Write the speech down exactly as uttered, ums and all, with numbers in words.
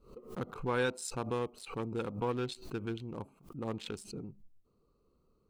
acquired suburbs from the abolished division of Launceston.